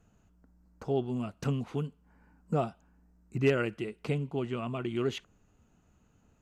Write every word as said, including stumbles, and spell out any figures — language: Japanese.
糖分は糖分が入れられて健康上あまりよろしく